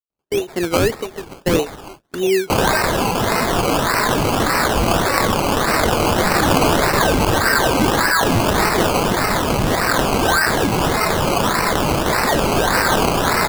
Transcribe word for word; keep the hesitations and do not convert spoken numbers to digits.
space in a very sacred space. You